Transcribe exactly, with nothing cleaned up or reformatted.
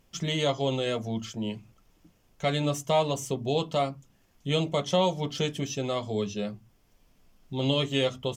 ішлі ягоныя вучні. Калі настала субота, ён пачаў вучыць у сінагозе. Многія, хто